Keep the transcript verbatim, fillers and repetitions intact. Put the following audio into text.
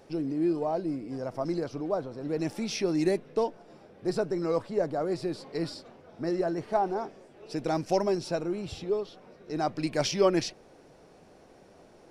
individual y, y de las familias uruguayas, el beneficio directo de esa tecnología que a veces es media lejana, se transforma en servicios, en aplicaciones